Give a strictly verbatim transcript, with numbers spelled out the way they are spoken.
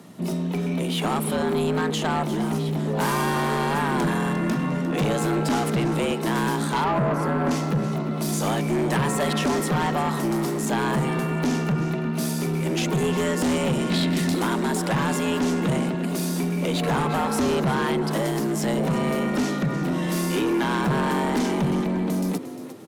Ich hoffe, niemand schaut mich an. Wir sind auf dem Weg nach Hause. Sollten das echt schon zwei Wochen sein. Im Spiegel seh ich Mamas glasigen Blick. Ich glaub auch sie weint in sich hinein.